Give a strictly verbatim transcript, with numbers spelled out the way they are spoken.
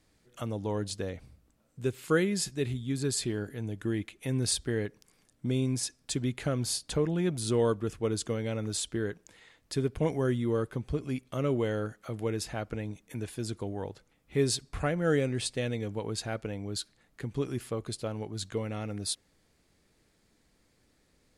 on the Lord's Day. The phrase that he uses here in the Greek, in the Spirit, means to become totally absorbed with what is going on in the Spirit, to the point where you are completely unaware of what is happening in the physical world. His primary understanding of what was happening was completely focused on what was going on in the Spirit.